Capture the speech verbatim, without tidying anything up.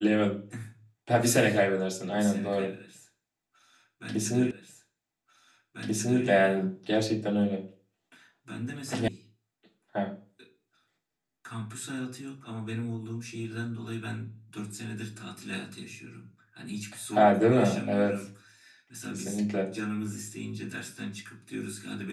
Bilemem. Ha, bir sene kaybedersin. Bir Aynen, sene doğru. kaybedersin. Bence de Kesinlikle, öyle. Bence de kesinlikle öyle. yani. Gerçekten öyle. Ben de mesela Ha. kampüs hayatı yok ama benim olduğum şehirden dolayı ben dört senedir tatil hayatı yaşıyorum. Hani hiçbir Ha, değil soğukluk mi? Evet. yaşamıyorum. Mesela biz Kesinlikle. canımız isteyince dersten çıkıp diyoruz ki hadi